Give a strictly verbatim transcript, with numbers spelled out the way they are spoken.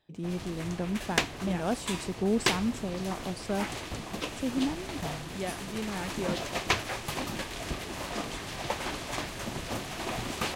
i et eller andet omfang, men ja. også jo til gode samtaler, og så til hinanden. Ja, lige nøjagtigt også.